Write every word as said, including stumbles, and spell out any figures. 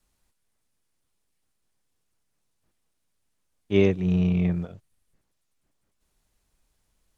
Qué lindo.